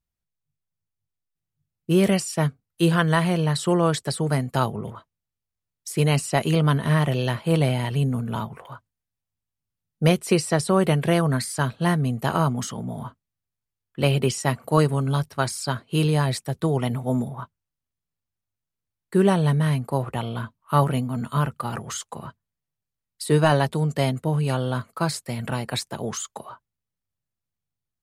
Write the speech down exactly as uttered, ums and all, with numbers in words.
Vieressä, ihan lähellä suloista suven taulua. Sinessä ilman äärellä heleää linnunlaulua. Metsissä soiden reunassa lämmintä aamusumua. Lehdissä koivun latvassa hiljaista tuulen humua. Kylällä mäen kohdalla auringon arkaa ruskoa. Syvällä tunteen pohjalla kasteen raikasta uskoa.